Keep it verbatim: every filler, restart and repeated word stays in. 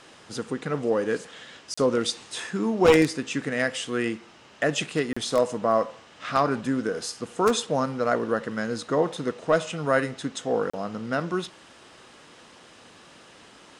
if we can avoid it. So there's two ways that you can actually educate yourself about how to do this. The first one that I would recommend is go to the question writing tutorial on the members